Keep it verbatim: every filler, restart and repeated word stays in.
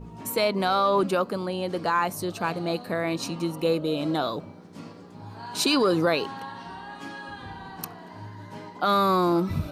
said no jokingly, and the guy still tried to make her, and she just gave in. No, she was raped. Um